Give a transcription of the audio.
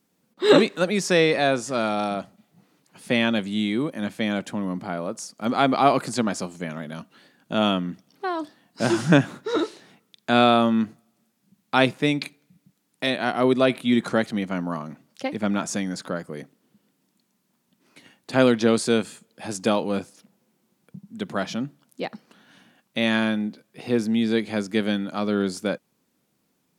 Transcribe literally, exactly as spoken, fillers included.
let me let me say, as uh, a fan of you and a fan of twenty-one Pilots, I'm, I'm I'll consider myself a fan right now. Um, oh. um, I think, and I would like you to correct me if I'm wrong. Okay. If I'm not saying this correctly. Tyler Joseph has dealt with depression. Yeah. And his music has given others that